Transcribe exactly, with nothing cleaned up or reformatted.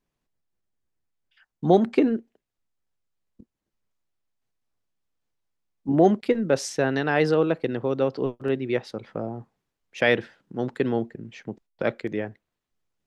ممكن ممكن بس يعني انا عايز اقول لك ان هو دوت اوريدي بيحصل، ف مش عارف، ممكن ممكن مش متأكد يعني.